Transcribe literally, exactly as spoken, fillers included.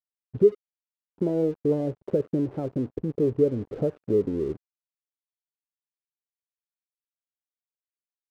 this small last question, how can people get in touch with you?